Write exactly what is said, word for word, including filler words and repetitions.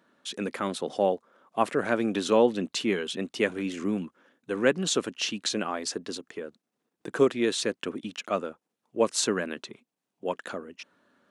in the council hall, after having dissolved in tears in Thierry's room, the redness of her cheeks and eyes had disappeared. The courtiers said to each other, "What serenity! What courage!"